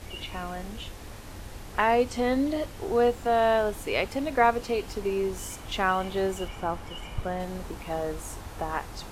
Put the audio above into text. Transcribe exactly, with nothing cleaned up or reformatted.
the challenge. I tend with, uh, let's see, I tend to gravitate to these challenges of self-discipline because that